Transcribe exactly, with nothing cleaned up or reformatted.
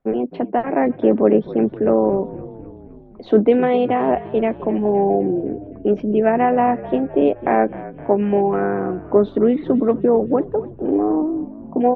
comida chatarra que, por ejemplo, su tema era, era como incentivar a la gente a como a construir su propio huerto, como, como